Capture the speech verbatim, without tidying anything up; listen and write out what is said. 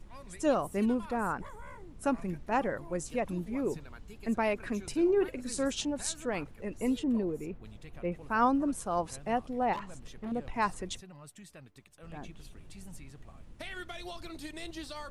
Still, they moved on. Something better was yet in view, and by a continued exertion of strength and ingenuity, they found themselves at last in the passage. Hey everybody, welcome to Ninjas R